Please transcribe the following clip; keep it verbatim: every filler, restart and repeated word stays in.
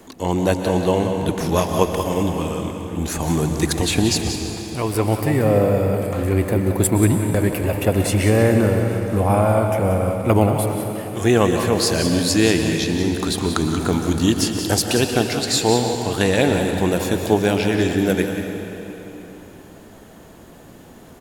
en attendant de pouvoir reprendre une forme d'expansionnisme. Alors vous inventez euh, une véritable cosmogonie avec la pierre d'oxygène, l'oracle, l'abondance. Oui, en effet, on s'est amusé à imaginer une cosmogonie, comme vous dites, inspirée de plein de choses qui sont réelles et qu'on a fait converger les unes avec